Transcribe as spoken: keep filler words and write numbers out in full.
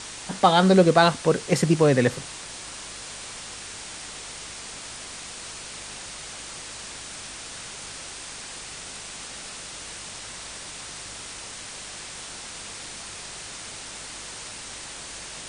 pagando lo que pagas por ese tipo de teléfono.